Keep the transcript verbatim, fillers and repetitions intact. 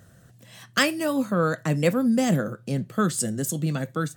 I know her. I've never met her in person. This will be my first